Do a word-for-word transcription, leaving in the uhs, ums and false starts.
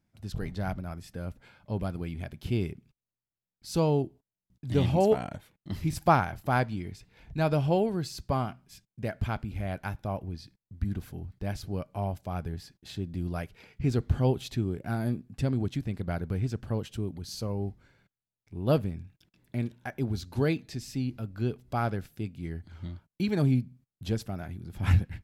this great job and all this stuff. Oh, by the way, you have a kid. So the and whole, he's five. he's five, five years. Now, the whole response that Poppy had, I thought was beautiful. That's what all fathers should do. Like his approach to it. Uh, tell me what you think about it, but his approach to it was so loving. And it was great to see a good father figure, mm-hmm. even though he just found out he was a father.